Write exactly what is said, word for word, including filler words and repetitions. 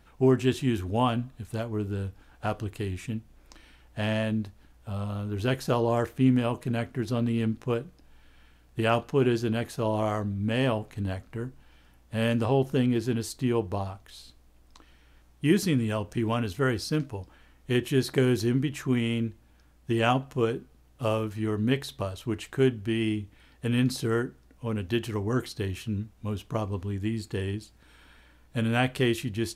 or just use one if that were the application. And uh, there's X L R female connectors on the input. The output is an X L R male connector, and the whole thing is in a steel box. Using the L P one is very simple. It just goes in between the output of your mix bus, which could be an insert on a digital workstation, most probably these days. And in that case, you just